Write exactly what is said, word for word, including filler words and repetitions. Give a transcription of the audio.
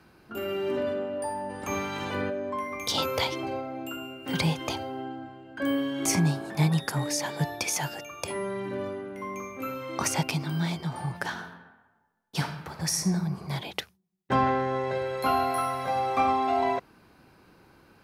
携帯、プレー店、常に何かを探って探って、お酒の前の方がよっぽど素直になれる。